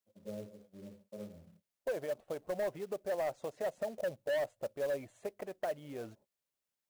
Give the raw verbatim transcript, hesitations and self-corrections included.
O evento foi promovido pela associação composta pelas secretarias